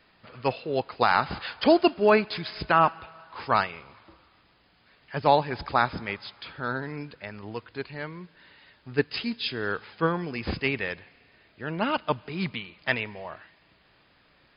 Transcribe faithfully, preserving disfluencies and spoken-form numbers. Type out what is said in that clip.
the whole class, told the boy to stop crying. As all his classmates turned and looked at him, the teacher firmly stated, "You're not a baby anymore."